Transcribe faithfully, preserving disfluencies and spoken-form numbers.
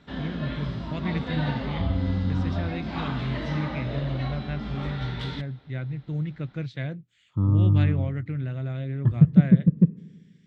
ये मतलब बहुत ही डिफरेंट बनती है। जैसे शायद एक मूवी टेंडर बंदा था, कोई शायद याद नहीं, टोनी कक्कर शायद, वो भाई हाँ। ऑटो ट्यून लगा लगा के जो गाता है